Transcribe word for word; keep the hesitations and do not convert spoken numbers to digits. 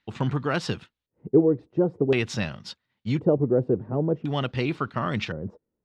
from Progressive. It works just the way it sounds. You tell Progressive how much you want to pay for car insurance,